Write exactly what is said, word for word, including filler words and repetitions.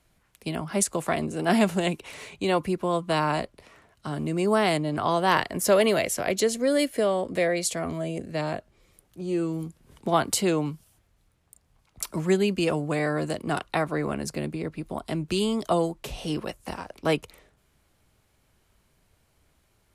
you know, high school friends, and I have like, you know, people that uh, knew me when and all that. And so anyway, so I just really feel very strongly that you want to really be aware that not everyone is going to be your people, and being okay with that. Like,